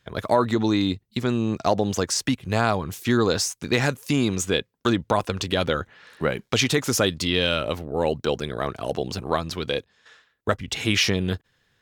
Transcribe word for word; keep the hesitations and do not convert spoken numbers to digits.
And like arguably, even albums like Speak Now and Fearless, they had themes that really brought them together. Right. But she takes this idea of world building around albums and runs with it. Reputation,